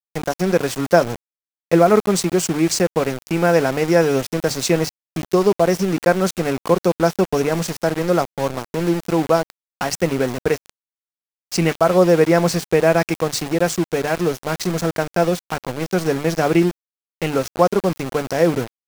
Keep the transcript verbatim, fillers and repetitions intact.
presentación de resultados. El valor consiguió subirse por encima de la media de doscientas sesiones y todo parece indicarnos que en el corto plazo podríamos estar viendo la formación de un throwback a este nivel de precio. Sin embargo, deberíamos esperar a que consiguiera superar los máximos alcanzados a comienzos del mes de abril en los cuatro con cincuenta euros,